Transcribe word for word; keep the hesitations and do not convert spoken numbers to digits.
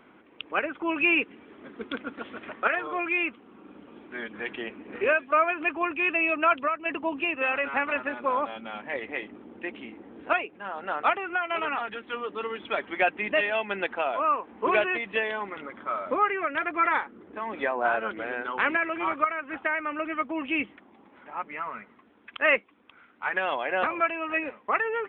बड़े स्कूल की बड़े स्कूल की Dude, Nicky. You promised me cool kid. You have not brought me to cool kid. We are in San Francisco. No, no, no. Hey, hey, Dickie. Hey. No, no, no. What is no, no, no, no? No, just a little respect. We got D J Ohm in the car. Oh, who we got this? D J Ohm in the car. Who are you? Not a Gora. Don't yell at him, man. I'm not looking for Goras this time. I'm looking for cool kids. Stop yelling. Hey. I know, I know. Somebody will be. What is this?